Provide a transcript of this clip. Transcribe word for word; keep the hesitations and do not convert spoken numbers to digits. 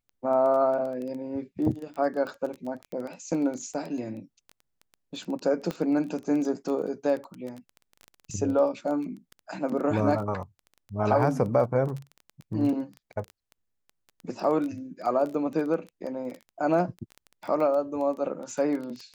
ما يعني في حاجة أختلف معاك فيها، بحس إن الساحل يعني مش متعته في إن أنت تنزل تو- تاكل يعني. بس اللي هو فاهم، إحنا بنروح هناك ما ما على حسب بتحاول. بقى فاهم. مم. مم. كم- بتحاول على قد ما تقدر يعني. أنا بحاول على قد ما أقدر أسيف